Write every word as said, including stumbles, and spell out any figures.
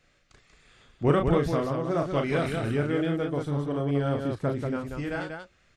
Bueno, pues hablamos de la actualidad. Ayer reunión del Consejo de Economía Fiscal y Financiera